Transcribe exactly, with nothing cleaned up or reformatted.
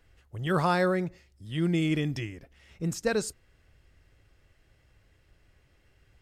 When you're hiring, you need Indeed. Instead of